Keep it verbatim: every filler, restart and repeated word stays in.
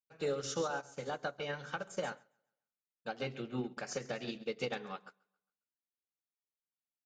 Parte osoa zelatapean jartzea? Galdetu du kazetari beteranoak.